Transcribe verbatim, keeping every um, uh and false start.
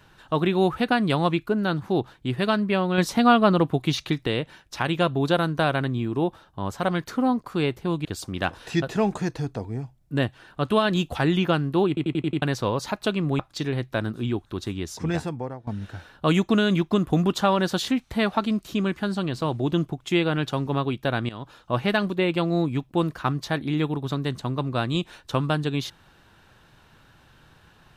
어, 그리고 회관 영업이 끝난 후 이 회관병을 생활관으로 복귀시킬 때 자리가 모자란다라는 이유로 어, 사람을 트렁크에 태우게 됐습니다. 뒤 트렁크에 태웠다고요? 네. 어, 또한 이 관리관도 입안에서 사적인 모욕질을 했다는 의혹도 제기했습니다. 군에서 뭐라고 합니까? 어, 육군은 육군 본부 차원에서 실태 확인팀을 편성해서 모든 복지회관을 점검하고 있다라며 어, 해당 부대의 경우 육본 감찰 인력으로 구성된 점검관이 전반적인 시...